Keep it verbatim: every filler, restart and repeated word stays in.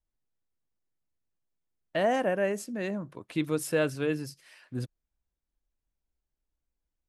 Era, era esse mesmo, pô, que você às vezes